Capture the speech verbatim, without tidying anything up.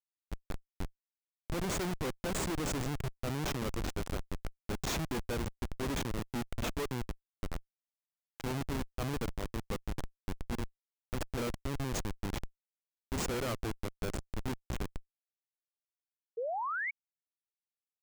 ولی سری پادکستی بسازیم که همه شما رو بسازم چی بهتر از خود شما توی پیشبار این شما میتونید همه در مورد پادکست از پلتفرم مثل پیش به سایر اپل پادکست